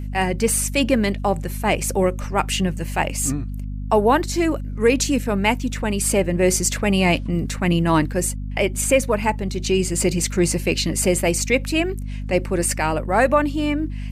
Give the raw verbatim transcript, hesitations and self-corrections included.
a disfigurement of the face or a corruption of the face. Mm. I want to read to you from Matthew twenty-seven, verses twenty-eight and twenty-nine, because it says what happened to Jesus at his crucifixion. It says they stripped him, they put a scarlet robe on him,